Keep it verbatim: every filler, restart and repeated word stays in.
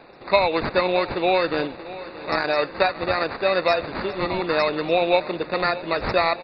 Call with Stoneworks of Oregon, and uh, track me down on Stone if I have to shoot you an email, and you're more welcome to come out to my shop.